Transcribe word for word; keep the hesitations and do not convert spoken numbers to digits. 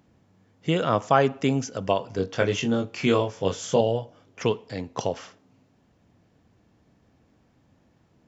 here are five things about the traditional cure for sore throat and cough.